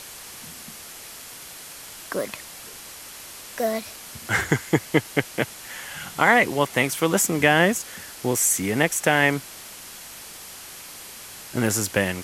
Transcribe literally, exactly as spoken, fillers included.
Good. Good. All right. Well, thanks for listening, guys. We'll see you next time. And this has been